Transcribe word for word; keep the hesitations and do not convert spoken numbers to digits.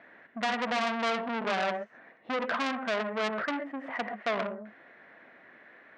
Vagabond though he was, he had conquered where princes had failed.